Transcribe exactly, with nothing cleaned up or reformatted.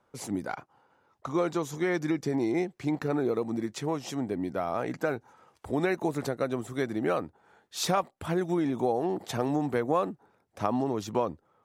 습니다. 그걸 저 소개해 드릴 테니 빈칸을 여러분들이 채워주시면 됩니다. 일단 보낼 곳을 잠깐 좀 소개해 드리면 샵 팔구일공 장문 백 원 단문 오십 원